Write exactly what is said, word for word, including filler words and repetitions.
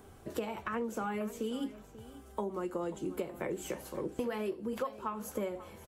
get anxiety, oh my god, you get very stressful. Anyway, we got past it.